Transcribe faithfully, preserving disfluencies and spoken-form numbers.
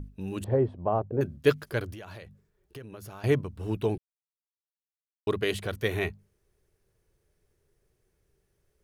मुझे इस बात ने दिक् कर दिया है कि मज़ाहिब भूतों को पेश करते हैं।